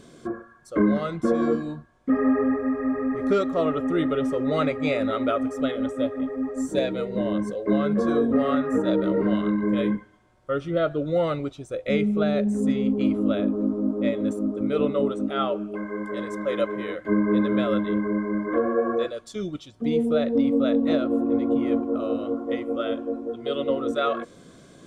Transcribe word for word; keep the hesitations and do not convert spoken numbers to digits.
So one, two, you could call it a three, but it's a one again. I'm about to explain it in a second. Seven, one. So one, two, one, seven, one, okay? First you have the one, which is an A flat, C, E flat. And this, the middle note is out, and it's played up here in the melody. Then a two, which is B flat, D flat, F in the key of uh, A flat. The middle note is out.